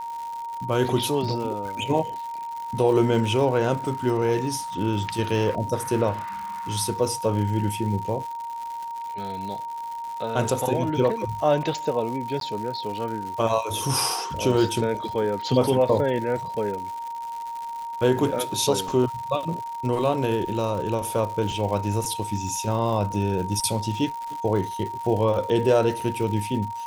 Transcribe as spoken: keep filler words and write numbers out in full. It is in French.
Bah Quelque écoute, chose. dans le euh, même genre, dans le même genre et un peu plus réaliste, je, je dirais Interstellar. Je sais pas si tu avais vu le film ou pas. euh, non. Euh, pardon, Interstellar, tu l'as lequel? pas vu. Ah, Interstellar, oui, bien sûr, bien sûr, j'avais vu. Ah, ouf, tu, Ah, tu, c'était incroyable. tu m'as Surtout fait la fin, peur. il est incroyable. Bah Il est écoute, sache incroyable. que Nolan, Nolan, eh, il a, il a fait appel genre à des astrophysiciens, à des, à des scientifiques pour, écrire- pour euh, aider à l'écriture du film.